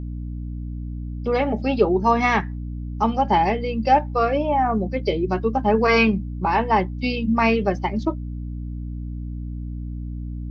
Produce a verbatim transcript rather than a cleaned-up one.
Tôi lấy một ví dụ thôi ha. Ông có thể liên kết với à, một cái chị mà tôi có thể quen, bả là chuyên may và sản xuất